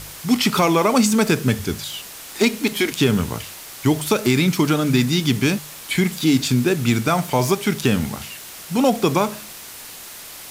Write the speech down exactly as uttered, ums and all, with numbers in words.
Bu çıkarlara mı hizmet etmektedir? Tek bir Türkiye mi var? Yoksa Erinç Hoca'nın dediği gibi Türkiye içinde birden fazla Türkiye mi var? Bu noktada